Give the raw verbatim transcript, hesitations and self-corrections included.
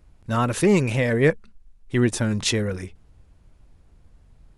"Not a thing, Harriet," he returned cheerily.